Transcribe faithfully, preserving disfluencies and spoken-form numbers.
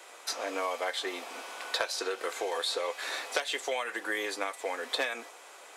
I know I've actually tested it before, so it's actually four hundred degrees, not four hundred ten.